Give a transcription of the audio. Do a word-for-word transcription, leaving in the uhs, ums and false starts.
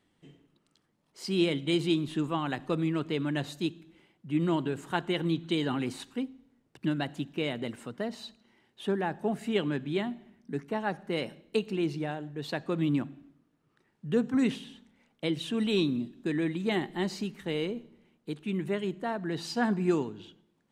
Si elle désigne souvent la communauté monastique du nom de fraternité dans l'esprit, pneumatiké adelphotes, cela confirme bien le caractère ecclésial de sa communion. De plus, elle souligne que le lien ainsi créé est une véritable symbiose